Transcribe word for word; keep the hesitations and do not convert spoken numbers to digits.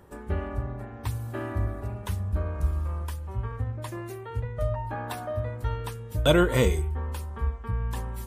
Letter A.